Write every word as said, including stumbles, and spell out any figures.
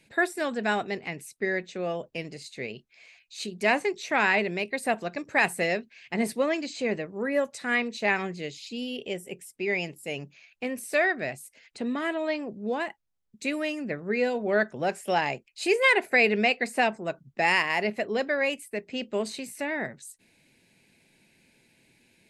personal development and spiritual industry. She doesn't try to make herself look impressive and is willing to share the real-time challenges she is experiencing in service to modeling what doing the real work looks like. She's not afraid to make herself look bad if it liberates the people she serves.